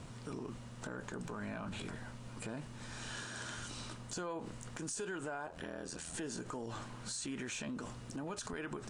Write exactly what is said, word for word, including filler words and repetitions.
little darker brown here, okay? So consider that as a physical cedar shingle. Now what's great about